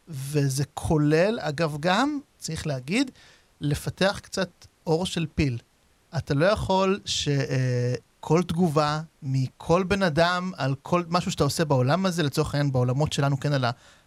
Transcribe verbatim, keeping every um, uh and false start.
וזה כולל, אגב גם, צריך להגיד, לפתח קצת אור של פיל. אתה לא יכול שכל תגובה מכל בן אדם על כל משהו שאתה עושה בעולם הזה, לצורך העניין בעולמות שלנו, כן, על